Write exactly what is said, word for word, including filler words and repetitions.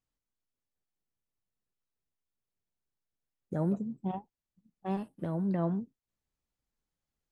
Đúng chính xác. Xác đúng đúng.